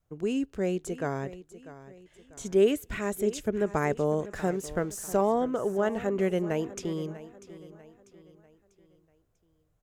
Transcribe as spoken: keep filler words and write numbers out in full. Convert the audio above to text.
We pray to God. Today's passage from the Bible comes from Psalm one hundred nineteen.